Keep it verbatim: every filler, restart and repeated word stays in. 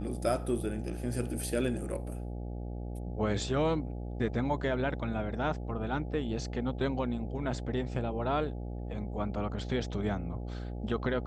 los datos de la inteligencia artificial en Europa? Pues yo te tengo que hablar con la verdad por delante, y es que no tengo ninguna experiencia laboral en cuanto a lo que estoy estudiando. Yo creo que